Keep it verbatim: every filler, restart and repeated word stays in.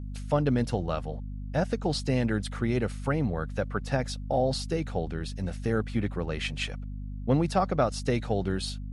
fundamental level, ethical standards create a framework that protects all stakeholders in the therapeutic relationship. When we talk about stakeholders,